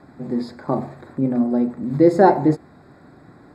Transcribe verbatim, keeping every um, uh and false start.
this cup, you know, like this act this